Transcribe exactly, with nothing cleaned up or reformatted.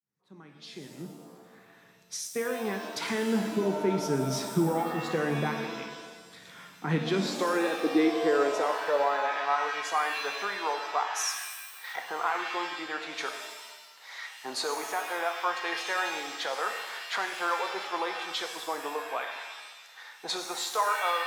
To my chin, staring at ten little faces who were also staring back at me. I had just started at the daycare in South Carolina, and I was assigned to the three-year-old class, and I was going to be their teacher. And so we sat there that first day staring at each other, trying to figure out what this relationship was going to look like. This was the start of